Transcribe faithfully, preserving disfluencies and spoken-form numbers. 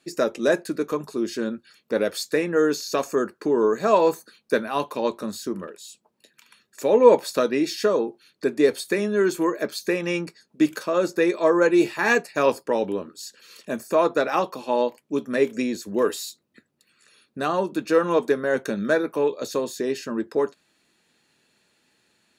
that led to the conclusion that abstainers suffered poorer health than alcohol consumers. Follow-up studies show that the abstainers were abstaining because they already had health problems and thought that alcohol would make these worse. Now, the Journal of the American Medical Association report